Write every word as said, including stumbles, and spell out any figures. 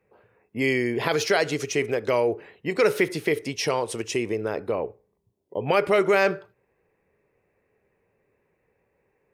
You have a strategy for achieving that goal. You've got a fifty-fifty chance of achieving that goal. On my program,